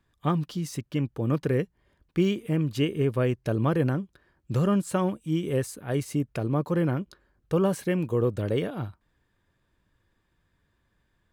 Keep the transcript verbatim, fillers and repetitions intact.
ᱟᱢ ᱠᱤ ᱥᱤᱠᱤᱢ ᱯᱚᱱᱚᱛ ᱨᱮ ᱯᱤᱮᱢᱡᱮᱮᱣᱟᱭ ᱛᱟᱞᱢᱟ ᱨᱮᱱᱟᱜ ᱫᱷᱚᱨᱚᱱ ᱥᱟᱣ ᱤ ᱮᱥ ᱟᱭ ᱥᱤ ᱛᱟᱞᱢᱟ ᱠᱚᱨᱮᱱᱟᱜ ᱛᱚᱞᱟᱥᱨᱮᱢ ᱜᱚᱲᱚ ᱫᱟᱲᱮᱭᱟᱜᱼᱟ ?